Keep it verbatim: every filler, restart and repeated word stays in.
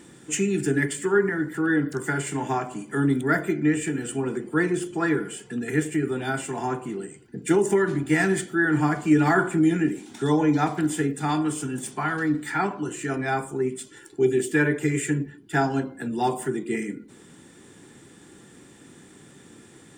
Achieved an extraordinary career in professional hockey, earning recognition as one of the greatest players in the history of the National Hockey League. Joe Thornton began his career in hockey in our community, growing up in Saint Thomas and inspiring countless young athletes with his dedication, talent, and love for the game.